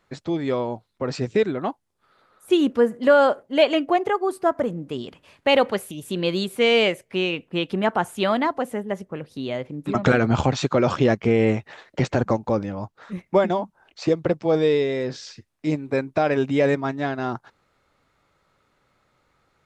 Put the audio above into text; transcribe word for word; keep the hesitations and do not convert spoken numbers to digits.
estudio, por así decirlo, ¿no? Sí, pues lo, le, le encuentro gusto a aprender, pero pues sí, si me dices que, que, que me apasiona, pues es la psicología, No, claro, definitivamente. mejor psicología que, que estar con código. Bueno, siempre puedes intentar el día de mañana